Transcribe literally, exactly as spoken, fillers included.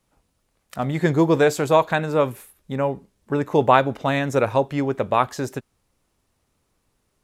Um, you can Google this. There's all kinds of, you know, really cool Bible plans that'll help you with the boxes to